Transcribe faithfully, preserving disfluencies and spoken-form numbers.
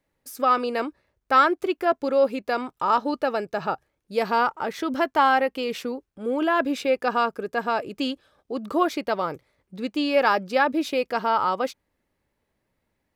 स्वामिनं तान्त्रिकपुरोहितम् आहूतवन्तः, यः अशुभतारकेषु मूलाभिषेकः कृतः इति उद्घोषितवान्, द्वितीयराज्याभिषेकः आवश्यकः।